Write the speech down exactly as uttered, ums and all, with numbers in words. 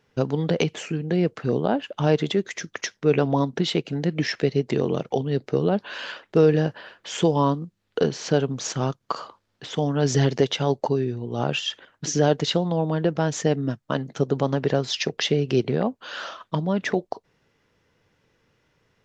Ve bunu da et suyunda yapıyorlar. Ayrıca küçük küçük böyle mantı şeklinde düşber ediyorlar. Onu yapıyorlar. Böyle soğan, e, sarımsak, sonra zerdeçal koyuyorlar. Zerdeçalı normalde ben sevmem. Hani tadı bana biraz çok şey geliyor. Ama çok